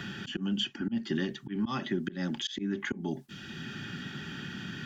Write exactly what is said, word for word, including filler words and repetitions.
instruments permitted it, we might have been able to see the trouble.